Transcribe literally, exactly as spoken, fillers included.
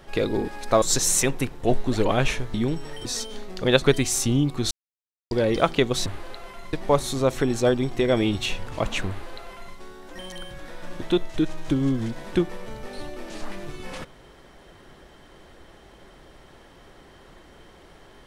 Que é o que tava sessenta e poucos, eu acho. E um. Eu ainda cinquenta e cinco. Por aí. Ok, você. Você pode usar Felizardo inteiramente. Ótimo. Tu, tu, tu, tu.